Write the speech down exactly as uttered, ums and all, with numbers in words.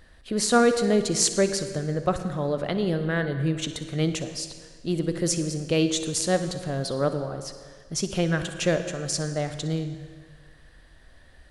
He was sorry to notice sprigs of them in the buttonhole of any young man in whom she took an interest, either because he was engaged to a servant of hers or otherwise, as he came out of church on a Sunday afternoon.